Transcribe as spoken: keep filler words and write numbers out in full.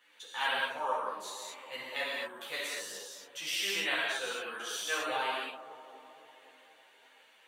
Adam Horowitz and Edward Kitsis to shoot an episode where Snow White